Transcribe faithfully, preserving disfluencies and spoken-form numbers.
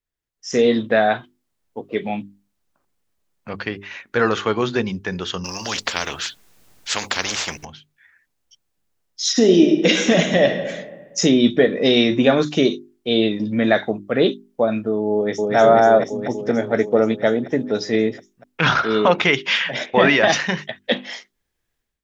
Zelda, Pokémon. Ok, pero los juegos de Nintendo son muy caros, son carísimos. Sí, sí, pero eh, digamos que eh, me la compré cuando estaba un poquito mejor económicamente, entonces, eh, Ok, podías.